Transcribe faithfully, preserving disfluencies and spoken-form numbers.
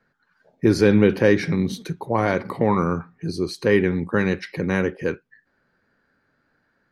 His invitations to Quiet Corner, his estate in Greenwich, Connecticut.